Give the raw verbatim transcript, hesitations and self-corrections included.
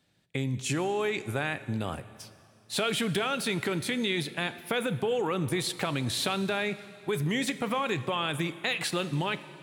Enjoy that night. Social dancing continues at Feathered Ballroom this coming Sunday with music provided by the excellent Mike